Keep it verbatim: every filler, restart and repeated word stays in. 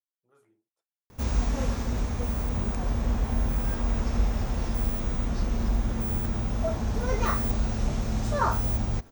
نزلت